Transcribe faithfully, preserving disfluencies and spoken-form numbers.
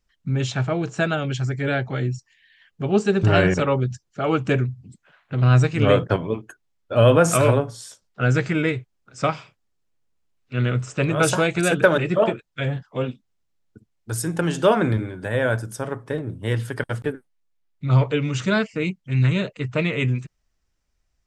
مش هفوت سنه مش هذاكرها كويس. ببص لقيت الامتحانات ايوه. اتسربت في اول ترم. طب انا هذاكر اه ليه؟ طب قلت- اه بس اه، خلاص. انا هذاكر ليه؟ صح. يعني كنت استنيت اه بقى شويه صح، بس كده، انت مش لقيت ضامن. الترم ايه قول. بس انت مش ضامن ان ده هي هتتسرب تاني، هي الفكره في كده. ما هو المشكله هتلاقيه ان هي التانيه،